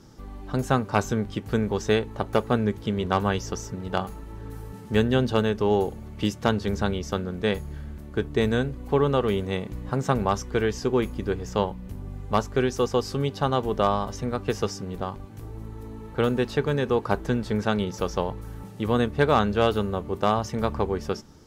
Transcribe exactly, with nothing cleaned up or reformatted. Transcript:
항상 가슴 깊은 곳에 답답한 느낌이 남아 있었습니다. 몇 년 전에도 비슷한 증상이 있었는데 그때는 코로나로 인해 항상 마스크를 쓰고 있기도 해서 마스크를 써서 숨이 차나 보다 생각했었습니다. 그런데 최근에도 같은 증상이 있어서 이번엔 폐가 안 좋아졌나 보다 생각하고 있었습니다.